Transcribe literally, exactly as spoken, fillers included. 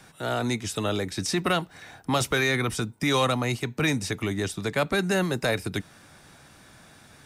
ανήκει στον Αλέξη Τσίπρα. Μας περιέγραψε τι όραμα είχε πριν τις εκλογές του δεκαπέντε, μετά ήρθε το